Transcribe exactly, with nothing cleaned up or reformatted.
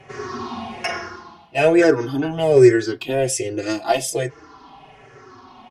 Now we add one hundred milliliters of kerosene to isolate